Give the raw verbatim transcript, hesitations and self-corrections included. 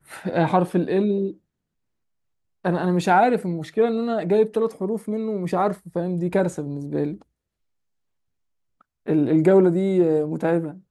حرف ال L. انا انا مش عارف، المشكله ان انا جايب ثلاث حروف منه ومش عارف، فاهم؟ دي كارثه بالنسبه لي. ال- الجوله دي آه، متعبه.